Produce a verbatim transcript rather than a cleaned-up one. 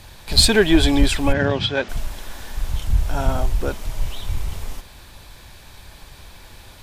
considered using these for my arrow set, uh, but